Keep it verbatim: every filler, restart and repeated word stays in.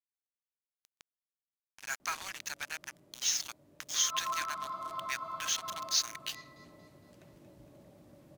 La parole est à Madame la ministre, pour soutenir l'amendement numéro deux cent trente-cinq.